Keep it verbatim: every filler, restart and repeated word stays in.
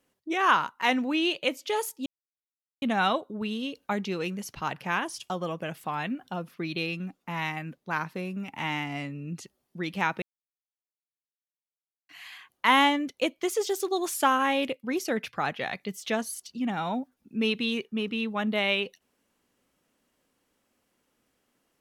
Yeah. And we, it's just, you know, we are doing this podcast, a little bit of fun of reading and laughing and recapping. And it this is just a little side research project. It's just, you know, maybe maybe one day